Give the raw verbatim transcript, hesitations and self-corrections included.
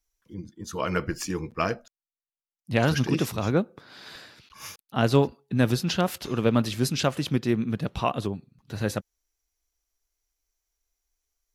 in, in so einer Beziehung bleibt? Ja, das ist eine gute Frage. Also in der Wissenschaft oder wenn man sich wissenschaftlich mit dem, mit der Paar, also das heißt